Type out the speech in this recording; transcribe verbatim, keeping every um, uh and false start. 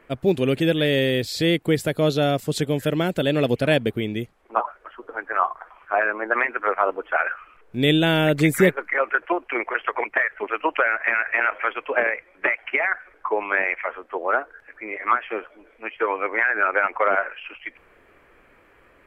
Appunto, volevo chiederle se questa cosa fosse confermata, lei non la voterebbe quindi? No, assolutamente no. È un emendamento per farla bocciare. Nell'agenzia... Credo che oltretutto in questo contesto, oltretutto è una, è una infrastruttura è vecchia come infrastruttura, quindi al massimo noi ci dobbiamo vergognare di non aver ancora sostituito